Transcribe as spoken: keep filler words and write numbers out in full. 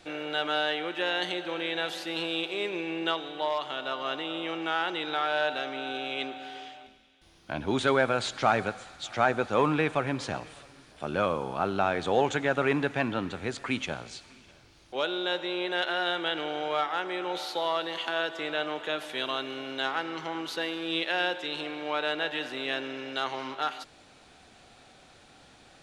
إنما يجاهد لنفسه إن الله لغني عن العالمين. And whosoever striveth, striveth only for himself. For lo, Allah is altogether independent of his creatures. والذين آمنوا وعملوا الصالحات لنكفرن عنهم سيئاتهم ولنجزينهم أحسن